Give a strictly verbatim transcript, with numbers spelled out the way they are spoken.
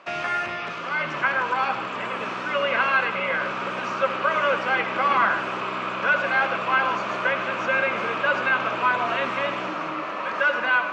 Ride's kind of rough and it is really hot in here. But this is a prototype car. It doesn't have the final suspension settings and it doesn't have the final engine. It doesn't have